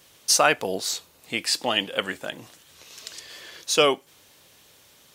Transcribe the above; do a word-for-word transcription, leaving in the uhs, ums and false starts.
disciples, he explained everything. So